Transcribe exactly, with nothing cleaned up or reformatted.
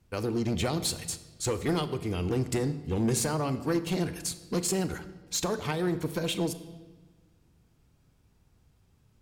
other leading job sites. So if you're not looking on LinkedIn, you'll miss out on great candidates like Sandra. Start hiring professionals